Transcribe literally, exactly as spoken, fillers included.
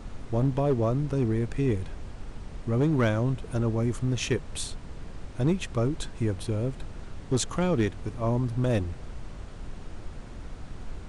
One by one they reappeared, rowing round and away from the ships, and each boat, he observed, was crowded with armed men.